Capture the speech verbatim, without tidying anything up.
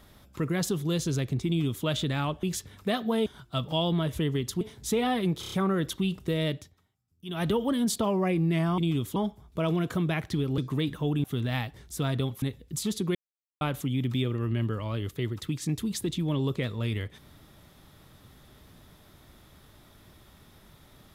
progressive list as I continue to flesh it out. That way, of all my favorite tweaks, say I encounter a tweak that, you know, I don't want to install right now, but I want to come back to it. Look, great holding for that, so I don't. It's just a great spot for you to be able to remember all your favorite tweaks and tweaks that you want to look at later.